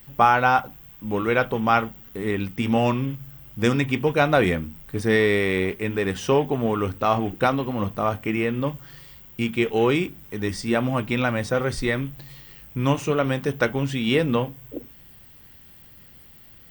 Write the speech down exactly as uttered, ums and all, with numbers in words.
para volver a tomar el timón de un equipo que anda bien, que se enderezó como lo estabas buscando, como lo estabas queriendo, y que hoy, decíamos aquí en la mesa recién, no solamente está consiguiendo